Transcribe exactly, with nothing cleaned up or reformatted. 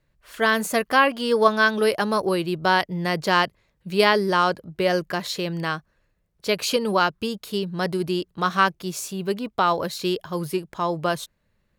France ꯁꯔꯀꯥꯔꯒꯤ ꯋꯥꯉꯥꯡꯂꯣꯏ ꯑꯃ ꯑꯣꯏꯔꯤꯕ ꯅꯖꯥꯠ ꯚ꯭ꯌꯥꯂꯥꯎꯗ ꯕꯦꯜꯀꯥꯁꯦꯝꯅ ꯆꯦꯛꯁꯤꯟꯋꯥ ꯄꯤꯈꯤ ꯃꯗꯨꯗꯤ ꯃꯍꯥꯛꯀꯤ ꯁꯤꯕꯒꯤ ꯄꯥꯎ ꯑꯁꯤ ꯍꯧꯖꯤꯛ ꯐꯥꯎꯕ